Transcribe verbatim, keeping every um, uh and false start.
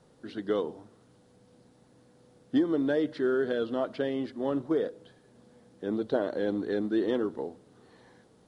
years ago. Human nature has not changed one whit in the time in, in the interval.